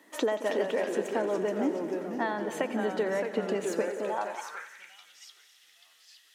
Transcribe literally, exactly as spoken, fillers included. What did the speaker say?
This letter addresses fellow women, and the second is directed to Switzerland.